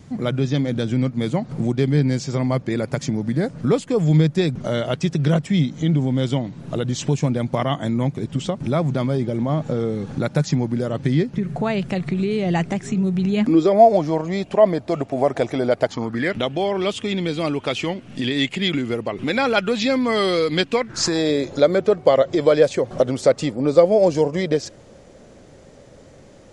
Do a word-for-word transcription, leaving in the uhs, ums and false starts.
la deuxième est dans une autre maison, vous devez nécessairement payer la taxe immobilière. Lorsque vous mettez euh, à titre gratuit une de vos maisons à la disposition d'un parent, un oncle et tout ça, là vous avez également euh, la taxe immobilière à payer. Sur quoi est calculée la taxe immobilière? Nous avons aujourd'hui trois méthodes de pouvoir calculer la taxe immobilière. D'abord, lorsqu'une maison est en location, il est écrit le verbal. Maintenant, la deuxième euh, méthode, c'est la méthode par évaluation administrative. Nous avons aujourd'hui des